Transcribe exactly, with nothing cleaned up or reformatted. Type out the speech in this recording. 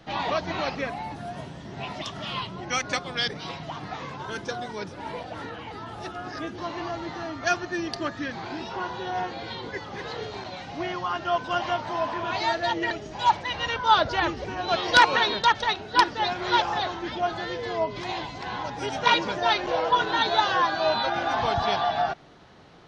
What's the word yet? Don't tell me already. Don't tell me what. He's cutting everything. Everything he's cutting. He's cutting. We want no contact talk. Nothing, nothing anymore, Jeff. Nothing, nothing, nothing, nothing. It's time to say,